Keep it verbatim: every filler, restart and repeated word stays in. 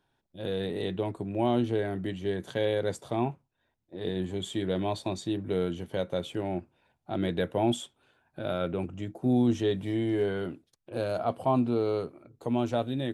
Et, et donc, moi, j'ai un budget très restreint et je suis vraiment sensible, je fais attention à mes dépenses. Euh, donc, du coup, j'ai dû euh, euh, apprendre euh, comment jardiner.